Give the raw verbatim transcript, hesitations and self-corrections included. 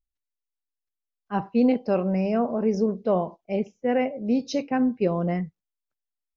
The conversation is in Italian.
A fine torneo risultò essere vicecampione.